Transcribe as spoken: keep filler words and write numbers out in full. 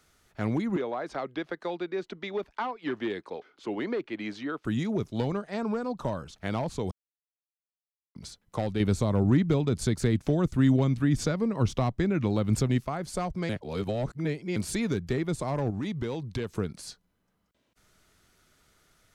And we realize how difficult it is to be without your vehicle, so we make it easier for you with loaner and rental cars, and also call Davis Auto Rebuild at six eight four, three one three seven or stop in at eleven seventy-five South Main and see the Davis Auto Rebuild difference.